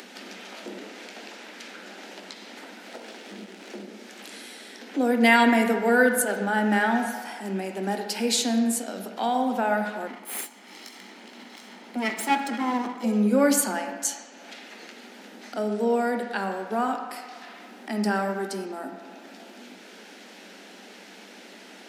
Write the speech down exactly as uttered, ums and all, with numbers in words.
Lord, now may the words of my mouth and may the meditations of all of our hearts be acceptable in your sight, O Lord, our rock and our Redeemer.